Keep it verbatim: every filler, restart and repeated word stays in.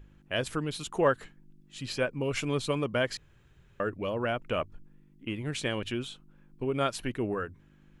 As for Missus Quark, she sat motionless on the back seat, well wrapped up, eating her sandwiches, but would not speak a word.